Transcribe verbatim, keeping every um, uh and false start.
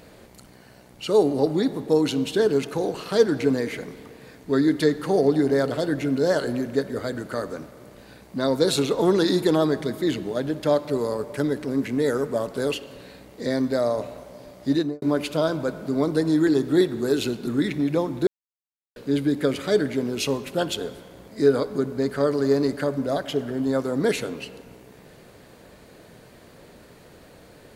So what we propose instead is coal hydrogenation, where you take coal, you'd add hydrogen to that, and you'd get your hydrocarbon. Now, this is only economically feasible. I did talk to our chemical engineer about this, and uh, he didn't have much time, but the one thing he really agreed with is that the reason you don't do it is because hydrogen is so expensive. It would make hardly any carbon dioxide or any other emissions.